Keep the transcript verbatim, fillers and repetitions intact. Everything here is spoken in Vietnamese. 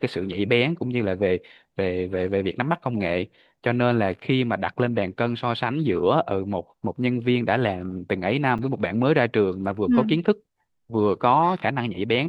cái sự nhạy bén cũng như là về về về về việc nắm bắt công nghệ. Cho nên là khi mà đặt lên bàn cân so sánh giữa ừ, một một nhân viên đã làm từng ấy năm với một bạn mới ra trường mà vừa có Ừ. kiến thức vừa có khả năng nhạy bén,